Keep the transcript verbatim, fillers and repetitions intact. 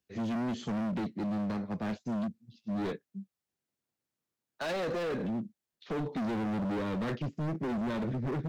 filmin sonunu beklediğinden habersiz gitmiş diye. Evet evet. Çok güzel olurdu ya. Ben kesinlikle izlerdim.